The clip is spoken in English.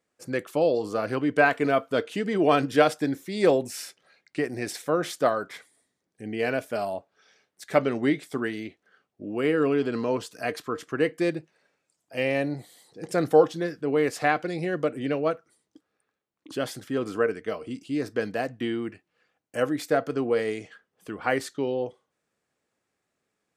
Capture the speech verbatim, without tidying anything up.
Nick Foles. Uh, he'll be backing up the Q B one, Justin Fields, getting his first start in the N F L. It's coming week three, way earlier than most experts predicted. And it's unfortunate the way it's happening here, but you know what? Justin Fields is ready to go. He, he has been that dude every step of the way through high school,